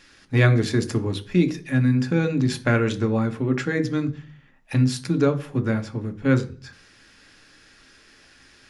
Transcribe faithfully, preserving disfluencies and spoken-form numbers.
The younger sister was piqued and in turn disparaged the wife of a tradesman and stood up for that of a peasant.